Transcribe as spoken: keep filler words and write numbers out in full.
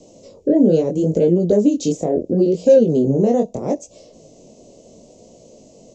unuia dintre Ludovicii sau Wilhelmii numărătați,